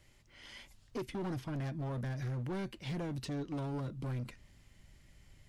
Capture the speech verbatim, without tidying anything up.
If you want to find out more about her work, head over to Lola Blank